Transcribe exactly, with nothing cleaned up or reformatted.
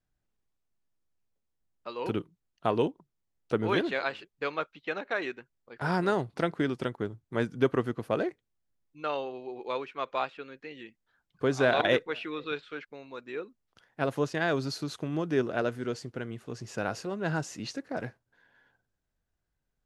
Alô? Tudo. Alô? Tá me Oi, ouvindo? tinha, ach- deu uma pequena caída. Pode Ah, continuar. não, tranquilo, tranquilo. Mas deu pra ouvir o que eu falei? Não, o- a última parte eu não entendi. Pois Ah, é, logo aí depois que usa as suas como modelo. ela falou assim: ah, eu uso SUS como modelo. Aí ela virou assim pra mim e falou assim: será que ela não é racista, cara?